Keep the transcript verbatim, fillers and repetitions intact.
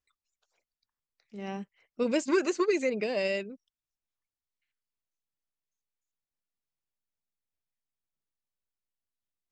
Yeah. Well, this mo- this movie's getting good.